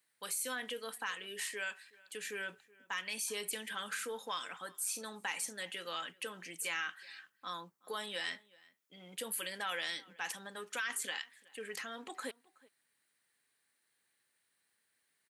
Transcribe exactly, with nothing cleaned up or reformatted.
我希望这个法律是就是把那些经常说谎然后欺弄百姓的这个政治家嗯官员嗯政府领导人把他们都抓起来，就是他们不可以